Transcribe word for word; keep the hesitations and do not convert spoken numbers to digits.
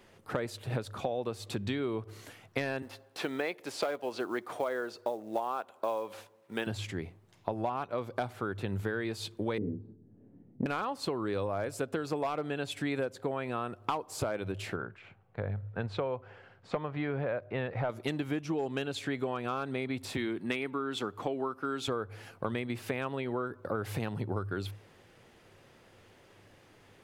Christ has called us to do. And to make disciples, it requires a lot of ministry, a lot of effort in various ways. And I also realize that there's a lot of ministry that's going on outside of the church, okay? And so some of you ha- have individual ministry going on, maybe to neighbors or coworkers or or maybe family work or family workers.